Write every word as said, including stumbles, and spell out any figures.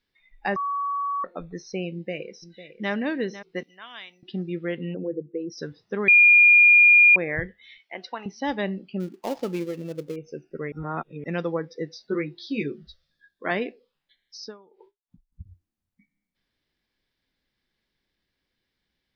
as of the same base. Now notice that nine can be written with a base of three squared, and twenty-seven can also be written with a base of three. Uh, in other words, it's three cubed, right? So